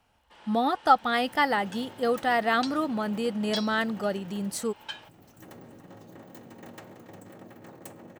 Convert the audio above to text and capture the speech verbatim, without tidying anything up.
म तपाईँका लागि एउटा राम्रो मन्दिर निर्माण गरिदिन्छु।